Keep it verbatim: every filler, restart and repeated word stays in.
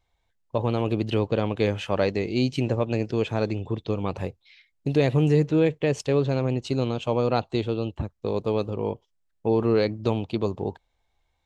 কখন আমাকে বিদ্রোহ করে আমাকে সরাই দেয়, এই চিন্তা ভাবনা কিন্তু ও সারাদিন ঘুরতো ওর মাথায়। কিন্তু এখন যেহেতু একটা স্টেবল সেনাবাহিনী ছিল না, সবাই ওর আত্মীয় স্বজন থাকতো, অথবা ধরো ওর একদম কি বলবো